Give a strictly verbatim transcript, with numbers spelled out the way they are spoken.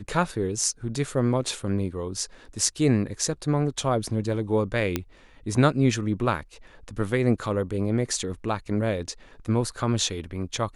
The Kafirs, who differ much from Negroes, the skin, except among the tribes near Delagoa Bay, is not usually black, the prevailing colour being a mixture of black and red, the most common shade being chocolate.